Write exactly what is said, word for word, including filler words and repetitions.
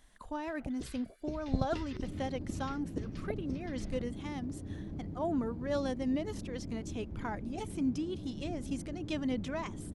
Choir are gonna sing four lovely, pathetic songs that are pretty near as good as hymns. And oh, Marilla, the minister is gonna take part. Yes, indeed he is. He's gonna give an address.